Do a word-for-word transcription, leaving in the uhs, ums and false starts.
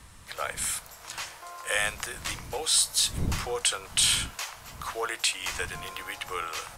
life. And the most important quality that an individual